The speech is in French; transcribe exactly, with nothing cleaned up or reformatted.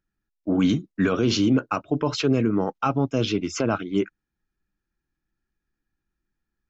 Oui, le régime a proportionnellement avantagé les salariés.